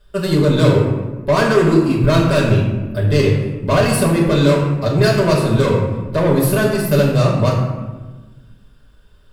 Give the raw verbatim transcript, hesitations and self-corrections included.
యుగంలో పాండవులు ఈ ప్రాంతాన్ని అంటే బాలి సమీపంలో అజ్ఞాతవాసంలో తమ విశ్రాంతి స్థలంగా మార్చారు.